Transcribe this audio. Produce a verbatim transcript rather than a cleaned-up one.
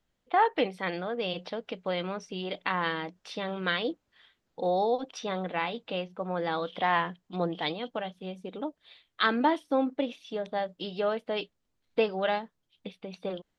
Estaba pensando, de hecho, que podemos ir a Chiang Mai o Chiang Rai, que es como la otra montaña, por así decirlo. Ambas son preciosas y yo estoy segura, estoy segura